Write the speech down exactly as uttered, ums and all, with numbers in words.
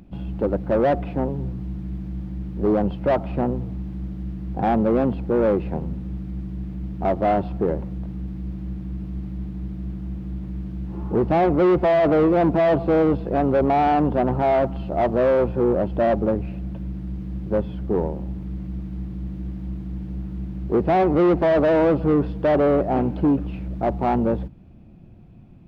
to the correction, the instruction, and the inspiration of our spirit. We thank Thee for the impulses in the minds and hearts of those who established this school. We thank Thee for those who study and teach upon this